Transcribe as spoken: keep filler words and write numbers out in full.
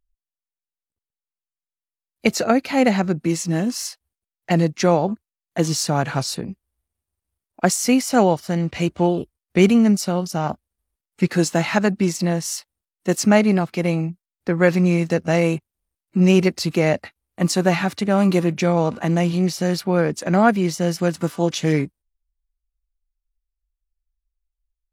It's okay to have a business and a job as a side hustle. I see so often people beating themselves up because they have a business that's maybe not getting the revenue that they need it to get. And so they have to go and get a job, and they use those words. And I've used those words before too.